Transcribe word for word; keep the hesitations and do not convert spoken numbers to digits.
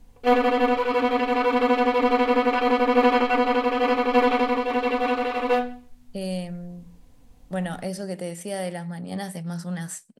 Eh, bueno, eso que te decía de las mañanas es más una,